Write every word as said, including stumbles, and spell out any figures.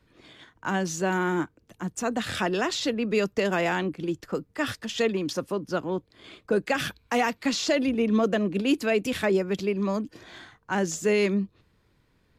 אז הצד החלש שלי ביותר היה אנגלית. כל כך קשה לי עם שפות זרות. כל כך היה קשה לי ללמוד אנגלית, והייתי חייבת ללמוד. אז